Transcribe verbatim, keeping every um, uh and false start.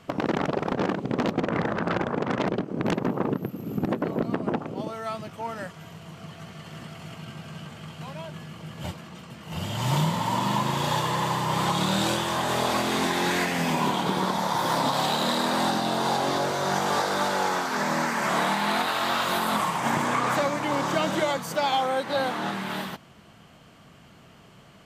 All the way around the corner. That's how we do a junkyard style right there.